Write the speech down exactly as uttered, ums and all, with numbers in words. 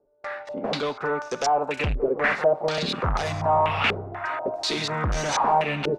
Go pick the battle, the game, the gas halfway. I know it's easy to hide and just